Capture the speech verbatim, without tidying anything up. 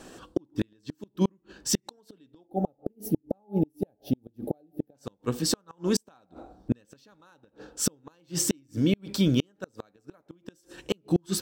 O Trilhas de Futuro se consolidou como a principal iniciativa de qualificação profissional no estado. Nessa chamada, são mais de seis mil e quinhentas vagas gratuitas em cursos